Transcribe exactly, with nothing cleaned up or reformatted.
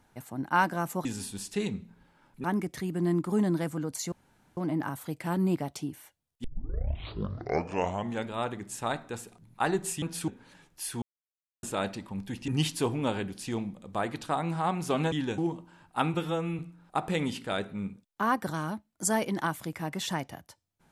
Der von Agrarforschung dieses System angetriebenen grünen Revolution in Afrika negativ. Wir haben ja gerade gezeigt, dass alle Ziele zu, zur Beseitigung durch die nicht zur Hungerreduzierung beigetragen haben, sondern viele zu anderen Abhängigkeiten. Agra sei in Afrika gescheitert.